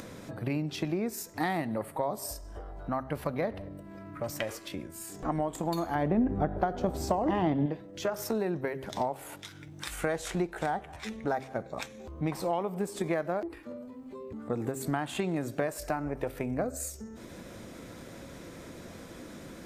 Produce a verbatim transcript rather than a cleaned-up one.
green chilies, and of course, not to forget, processed cheese. I'm also going to add in a touch of salt and just a little bit of freshly cracked black pepper. Mix all of this together. Well, this mashing is best done with your fingers.